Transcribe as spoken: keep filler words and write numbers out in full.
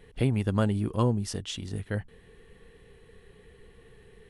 "Pay me the money you owe me," said Cheeseacre.